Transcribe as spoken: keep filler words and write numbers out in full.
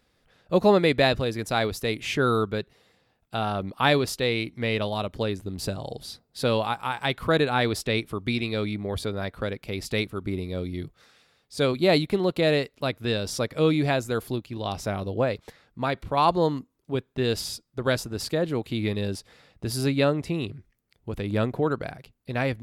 Oklahoma made bad plays against Iowa State, sure, but um, Iowa State made a lot of plays themselves. So I, I credit Iowa State for beating O U more so than I credit K-State for beating O U. So, yeah, you can look at it like this, like O U has their fluky loss out of the way. My problem with this, the rest of the schedule, Keegan, is this is a young team with a young quarterback, and I have